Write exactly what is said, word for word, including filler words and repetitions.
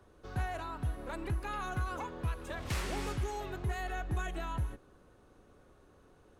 तेरा रंग काला हो पाछे घूम घूम तेरे पड़ा